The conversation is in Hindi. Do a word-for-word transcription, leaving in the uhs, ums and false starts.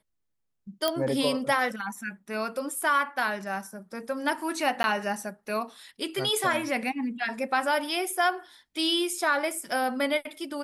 तुम मेरे को। भीमताल जा सकते हो, तुम सात ताल जा सकते हो, तुम नखूचिया ताल जा सकते हो। इतनी अच्छा। सारी जगह है नैनीताल के पास, और ये सब तीस चालीस मिनट की दूरी